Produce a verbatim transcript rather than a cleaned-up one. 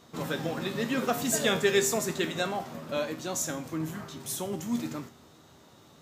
En fait, bon, les, les biographies, ce qui est intéressant, c'est qu'évidemment, euh, eh bien, c'est un point de vue qui, sans doute, est un